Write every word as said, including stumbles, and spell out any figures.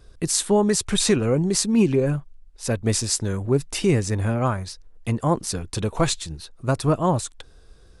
"It's for Miss Priscilla and Miss Amelia," said Missus Snow with tears in her eyes, in answer to the questions that were asked.